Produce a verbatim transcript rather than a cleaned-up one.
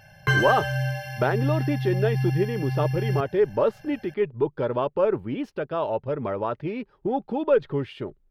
વાહ! બેંગ્લોરથી ચેન્નઈ સુધીની મુસાફરી માટે બસની ટિકિટ બુક કરવા પર વીસ ટકા ઓફર મળવાથી હું ખૂબ જ ખુશ છું.